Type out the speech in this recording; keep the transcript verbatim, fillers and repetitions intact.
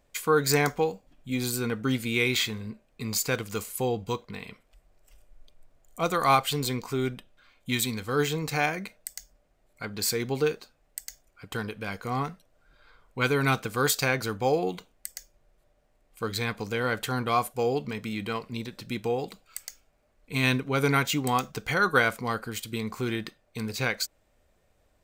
for example, uses an abbreviation instead of the full book name. Other options include using the version tag. I've disabled it. I've turned it back on. Whether or not the verse tags are bold. For example, there I've turned off bold. Maybe you don't need it to be bold. And whether or not you want the paragraph markers to be included in the text.